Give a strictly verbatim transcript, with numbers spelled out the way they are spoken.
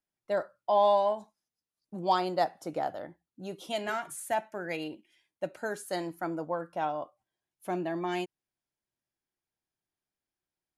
They're all wind up together. You cannot separate the person from the workout, from their mind.